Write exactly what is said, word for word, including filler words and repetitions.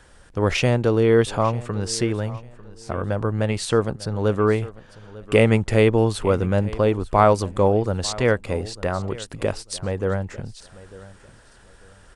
There were chandeliers hung from the ceiling. I remember many servants in livery, gaming tables where the men played with piles of gold, and a staircase down which the guests made their entrance.